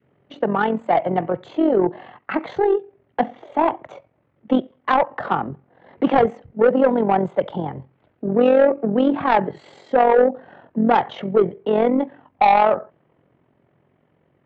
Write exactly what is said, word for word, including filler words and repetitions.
the mindset, and number two, actually affect the outcome, because we're the only ones that can. We're, we have so much within our